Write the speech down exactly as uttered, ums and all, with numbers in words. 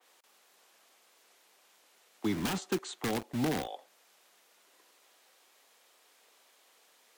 We must export more.